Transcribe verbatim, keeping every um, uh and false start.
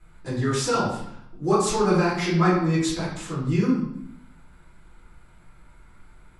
And yourself, what sort of action might we expect from you?